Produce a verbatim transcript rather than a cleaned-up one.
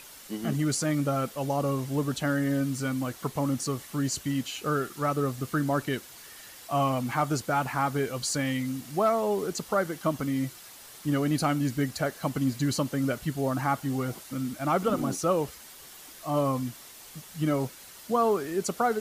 Mm-hmm. And he was saying that a lot of libertarians and like proponents of free speech, or rather of the free market, um, have this bad habit of saying, well, it's a private company. You know, anytime these big tech companies do something that people aren't happy with, and, and I've done it myself, um, you know, well, it's a private